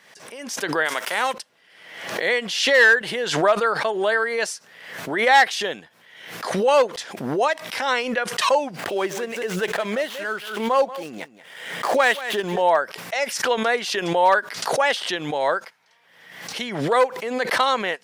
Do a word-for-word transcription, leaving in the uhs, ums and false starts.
Instagram account and shared his rather hilarious reaction. Quote, "What kind of toad poison is the commissioner smoking? Question mark, exclamation mark, question mark." He wrote in the comments